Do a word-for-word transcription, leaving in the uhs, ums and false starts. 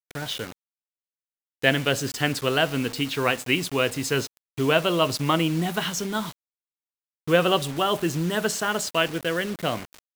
oppression. Then in verses ten to eleven, the teacher writes these words. He says, whoever loves money never has enough. Whoever loves wealth is never satisfied with their income.